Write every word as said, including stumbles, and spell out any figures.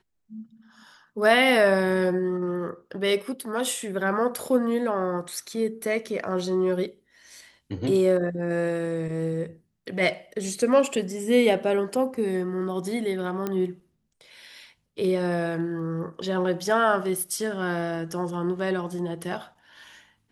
Ouais, euh, bah écoute, moi je suis vraiment trop nulle en tout ce qui est tech et ingénierie. Mhm. Et euh, ben, justement, je te disais il y a pas longtemps que mon ordi, il est vraiment nul. Et euh, j'aimerais bien investir euh, dans un nouvel ordinateur.